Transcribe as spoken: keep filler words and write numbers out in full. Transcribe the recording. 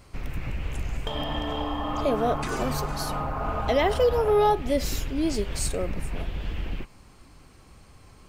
Hey, what, what's this? I've actually never robbed this music store before.